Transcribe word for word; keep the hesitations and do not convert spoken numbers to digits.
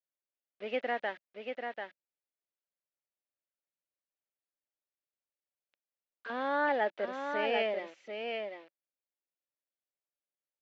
¿De qué trata? ¿De qué trata? Ah, la tercera. Ah, la tercera.